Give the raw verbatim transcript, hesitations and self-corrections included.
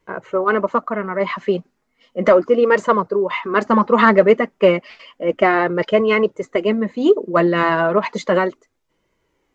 وانا بفكر انا رايحه فين. انت قلت لي مرسى مطروح، مرسى مطروح عجبتك كمكان يعني بتستجم فيه ولا رحت اشتغلت؟